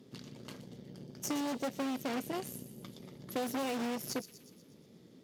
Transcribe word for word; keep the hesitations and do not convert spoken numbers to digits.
Two different sources. First one I used to